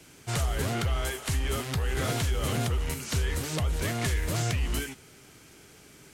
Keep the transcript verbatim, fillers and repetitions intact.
drei, vier, Greater hier, fünf, sechs, zwanzig Gigs, sieben